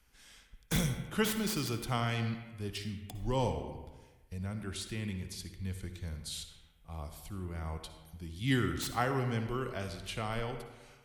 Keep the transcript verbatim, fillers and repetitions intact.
Christmas is a time that you grow in understanding its significance uh, throughout the years. I remember as a child